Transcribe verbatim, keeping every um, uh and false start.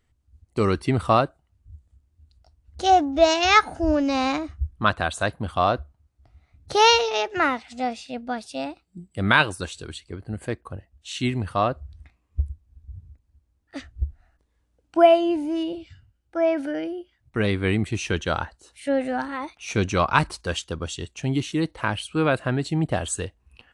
دوروتی میخواد که بخونه. مترسک میخواد که مغز داشته باشه، یه مغز داشته باشه که بتونه فکر کنه. شیر میخواد bravery bravery bravery میشه شجاعت. شجاعت شجاعت داشته باشه، چون یه شیر ترسوه و از همه چی میترسه.